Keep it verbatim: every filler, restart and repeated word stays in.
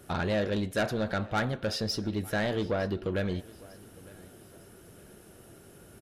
Ale ha realizzato una campagna per sensibilizzare riguardo ai problemi di